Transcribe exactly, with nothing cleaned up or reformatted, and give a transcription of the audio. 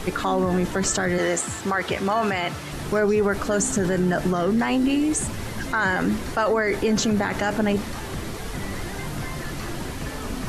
I recall when we first started this market moment where we were close to the low nineties, um, but we're inching back up, and I